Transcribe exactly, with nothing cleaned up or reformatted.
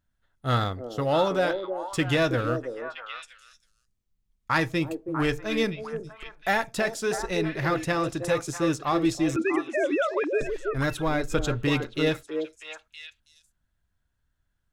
Um, so all of that together, I think with, again, at Texas and how talented Texas is, obviously, is, and that's why it's such a big if.